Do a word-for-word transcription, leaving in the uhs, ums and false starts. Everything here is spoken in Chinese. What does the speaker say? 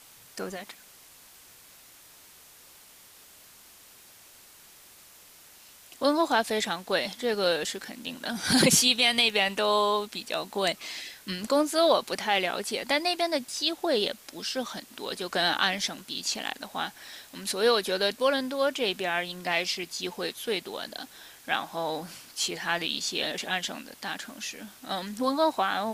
都在这儿。温哥华非常贵，这个是肯定的。西边那边都比较贵，嗯，工资我不太了解，但那边的机会也不是很多，就跟安省比起来的话，嗯，所以我觉得多伦多这边应该是机会最多的，然后其他的一些是安省的大城市，嗯，温哥华